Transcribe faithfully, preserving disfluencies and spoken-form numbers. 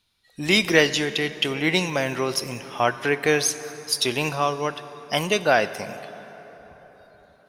Lee graduated to leading main roles in "Heartbreakers", "Stealing Harvard", and "A Guy Thing".